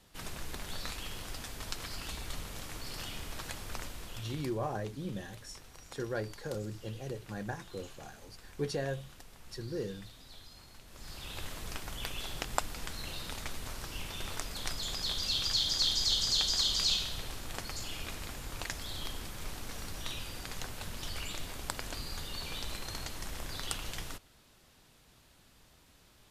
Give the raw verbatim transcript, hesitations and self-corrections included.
G U I Emacs to write code and edit my macro files, which have to live